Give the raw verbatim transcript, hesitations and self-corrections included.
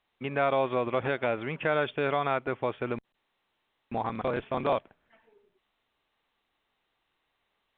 این در آزادراه قزوین کرج تهران حد فاصله محمد استاندارد.